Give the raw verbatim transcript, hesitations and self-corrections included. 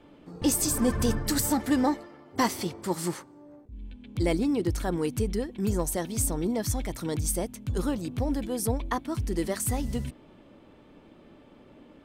Et si ce n'était tout simplement pas fait pour vous? La ligne de tramway T deux, mise en service en mille neuf cent quatre-vingt-dix-sept, relie Pont de Bezons à Porte de Versailles depuis...